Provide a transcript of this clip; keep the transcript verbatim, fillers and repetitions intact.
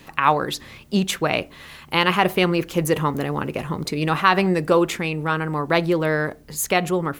hours each way. And I had a family of kids at home that I wanted to get home to. You know, having the GO train run on a more regular schedule, more